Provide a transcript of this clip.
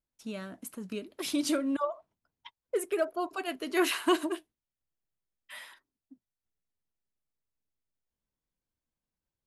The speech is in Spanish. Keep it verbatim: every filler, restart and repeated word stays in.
Tía, ¿estás bien? Y yo no, es que no puedo ponerte a llorar.